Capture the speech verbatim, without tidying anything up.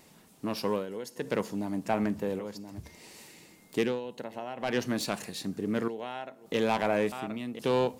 no solo del oeste, pero fundamentalmente del oeste. Quiero trasladar varios mensajes. En primer lugar, el agradecimiento